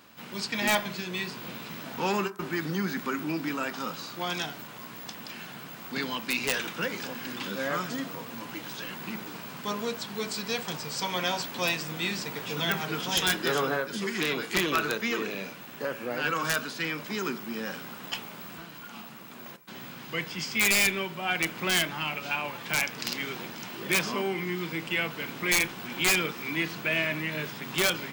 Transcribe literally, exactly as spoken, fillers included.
What's going to happen to the music? Oh, there'll be music, but it won't be like us. Why not? We won't be here to play it. Won't be the same people. We won't be the same people. But what's what's the difference if someone else plays the music if they learn how to play it? They don't have the same feelings that we have. That's right. They don't have the same feelings we have. But you see, there ain't nobody playing how our type of music. This old music here been played for years, and this band here is together.